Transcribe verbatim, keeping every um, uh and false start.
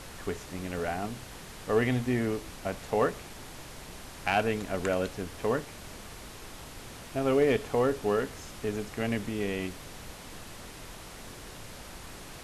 twisting it around. But we're going to do a torque, adding a relative torque. Now the way a torque works is it's going to be a